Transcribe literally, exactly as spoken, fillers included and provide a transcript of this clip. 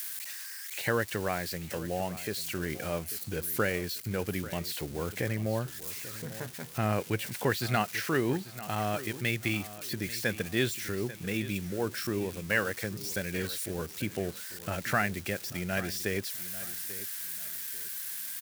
characterizing the long history of the phrase "nobody wants to work anymore," uh, which of course is not true. Uh, it may be, to the extent that it is true, maybe more true of Americans than it is for people uh, trying to get to the United States.